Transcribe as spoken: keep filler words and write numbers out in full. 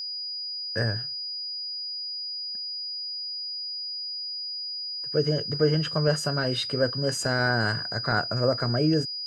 É. Depois, tem- depois a gente conversa mais, que vai começar a, ca- a rolar com a Maísa.